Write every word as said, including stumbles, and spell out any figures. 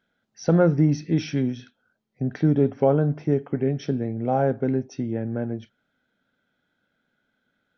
Some of these issues included volunteer credentialing, liability, and management.